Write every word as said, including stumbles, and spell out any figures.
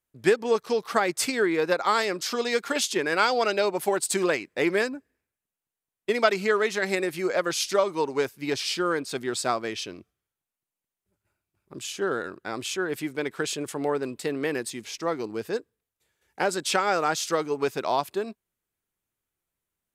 biblical criteria that I am truly a Christian, and I want to know before it's too late. Amen? Anybody here, raise your hand if you ever struggled with the assurance of your salvation. I'm sure, I'm sure if you've been a Christian for more than ten minutes, you've struggled with it. As a child, I struggled with it often.